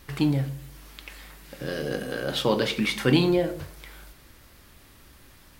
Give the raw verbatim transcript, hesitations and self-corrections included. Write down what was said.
Tinha uh, só dez quilos de farinha,